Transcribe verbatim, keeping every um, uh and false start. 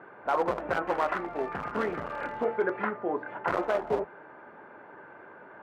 Now we're gonna stand for my people. Free, talk to the pupils, and I'm thankful.